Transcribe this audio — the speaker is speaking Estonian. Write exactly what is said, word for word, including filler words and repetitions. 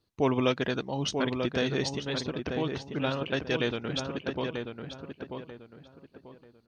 Poolvõlakirjade mahust märgiti täis Eesti investorite poolt, ülejäänud Läti ja Leedu investorite poolt.